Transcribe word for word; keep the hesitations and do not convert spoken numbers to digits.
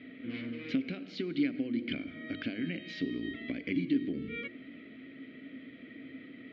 Saltatio Diabolica, a clarinet solo by Eddie de Boom.